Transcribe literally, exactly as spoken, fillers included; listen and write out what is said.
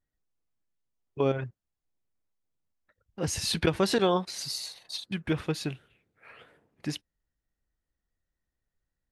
Ouais. Ah, c'est super facile, hein. C'est super facile. T'es-